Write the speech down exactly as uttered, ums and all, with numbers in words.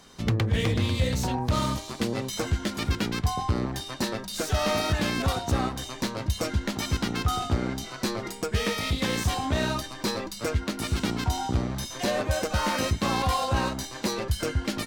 Radiation pump. Solar nota. Radiation melt. Everybody fall out.